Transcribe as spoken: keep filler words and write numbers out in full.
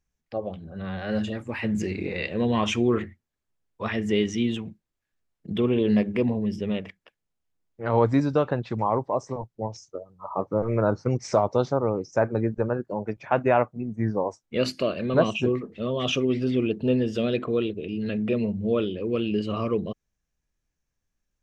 طبعا انا انا شايف واحد زي امام عاشور، واحد زي زيزو، دول اللي نجمهم الزمالك. يعني هو زيزو ده كانش معروف اصلا في مصر، يعني حرفيا من ألفين وتسعتاشر ساعه ما جه الزمالك ما كانش حد يعرف مين زيزو اصلا. يا اسطى امام بس عاشور امام عاشور وزيزو الاثنين الزمالك هو اللي اللي نجمهم، هو اللي هو اللي ظهرهم اصلا.